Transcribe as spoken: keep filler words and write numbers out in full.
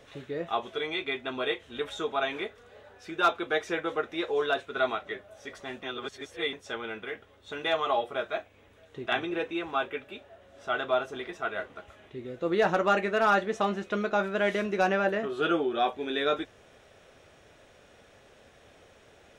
ठीक है। आप उतरेंगे गेट नंबर एक, लिफ्ट से ऊपर आएंगे, सीधा आपके बैक साइड पे पड़ती है old Lajpatrai market. Six ninety seven hundred Sunday हमारा ऑफ रहता है। टाइमिंग रहती है मार्केट की साढ़े बारह से लेके साढ़े आठ तक। ठीक है। तो भैया हर बार की तरह आज भी साउंड सिस्टम में काफी वैरायटी हम दिखाने वाले हैं। तो जरूर आपको मिलेगा भी